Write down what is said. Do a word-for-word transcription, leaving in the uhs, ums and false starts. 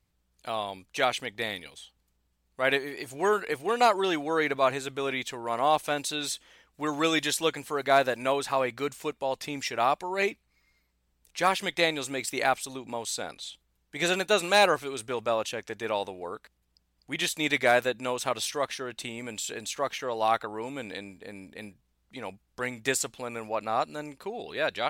um, Josh McDaniels, right? If we're if we're not really worried about his ability to run offenses, we're really just looking for a guy that knows how a good football team should operate. Josh McDaniels makes the absolute most sense. Because then it doesn't matter if it was Bill Belichick that did all the work. We just need a guy that knows how to structure a team and, and structure a locker room and, and, and, and, you know, bring discipline and whatnot. And then cool. Yeah, Josh